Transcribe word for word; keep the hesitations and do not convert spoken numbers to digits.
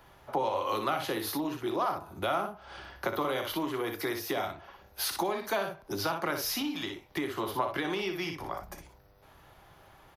по нашей службе ЛАД, да, которая обслуживает крестьян, сколько запросили те, что прямые выплаты.